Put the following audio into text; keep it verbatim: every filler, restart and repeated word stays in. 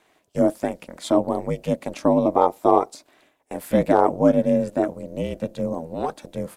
your thinking. So when we get control of our thoughts and figure out what it is that we need to do and want to do